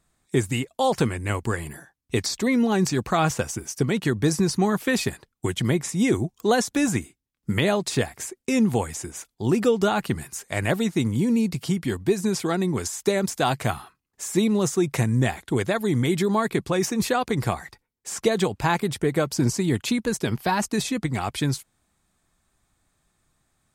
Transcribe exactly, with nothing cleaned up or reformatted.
is the ultimate no-brainer. It streamlines your processes to make your business more efficient, which makes you less busy. Mail checks, invoices, legal documents, and everything you need to keep your business running with Stamps dot com. Seamlessly connect with every major marketplace and shopping cart. Schedule package pickups and see your cheapest and fastest shipping options.